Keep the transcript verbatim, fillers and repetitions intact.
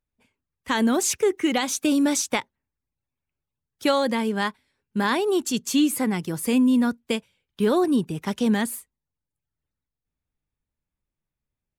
楽しく暮らしていました。兄弟は毎日小さな漁船に乗って漁に出かけます。